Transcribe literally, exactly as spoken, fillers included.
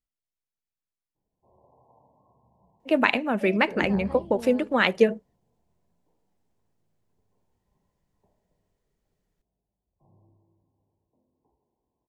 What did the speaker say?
Cái bản mà remake lại những của bộ phim nước ngoài chưa?